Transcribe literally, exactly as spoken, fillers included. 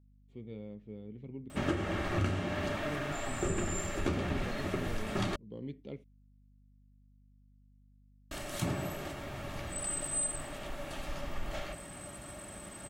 في في ليفربول بكام؟ أربعمية ألف.